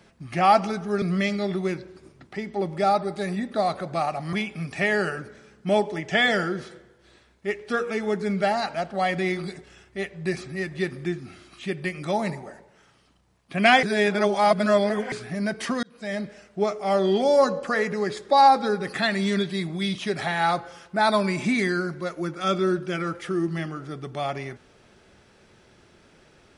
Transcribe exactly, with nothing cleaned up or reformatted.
godly mingled with the people of God within. You talk about them meeting tares, mostly tares. It certainly was in that. That's why they it it just did, shit didn't go anywhere. Tonight, in the truth, then, what our Lord prayed to his Father, the kind of unity we should have, not only here, but with others that are true members of the body of